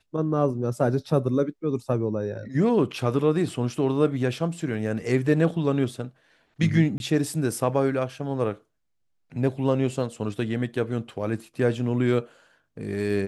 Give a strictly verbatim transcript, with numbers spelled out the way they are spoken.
Tutman lazım ya. Sadece çadırla bitmiyordur tabii olay yani. Yo, çadırda değil. Sonuçta orada da bir yaşam sürüyorsun. Yani evde ne kullanıyorsan Hı bir hı. gün içerisinde sabah öğle akşam olarak ne kullanıyorsan sonuçta yemek yapıyorsun, tuvalet ihtiyacın oluyor.